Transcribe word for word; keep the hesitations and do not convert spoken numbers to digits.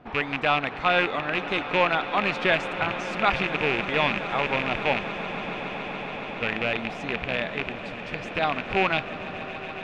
bringing down a Caio Henrique corner on his chest and smashing the ball beyond Albon Lafont. Very rare you see a player able to chest down a corner